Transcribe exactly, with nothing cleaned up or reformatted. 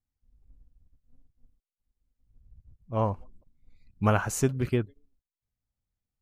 اه، ما انا حسيت بكده.